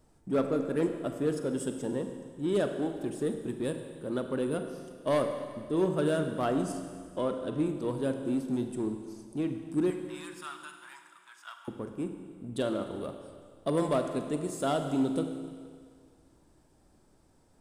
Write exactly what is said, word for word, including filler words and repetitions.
जो आपका current affairs का जो सेक्शन है ये आपको फिर से प्रिपेयर करना पड़ेगा। और दो हज़ार बाईस और अभी दो हज़ार तेईस में जून, ये पूरे डेढ़ साल का करंट अफेयर्स आपको पढ़ के जाना होगा। अब हम बात करते हैं कि सात दिनों तक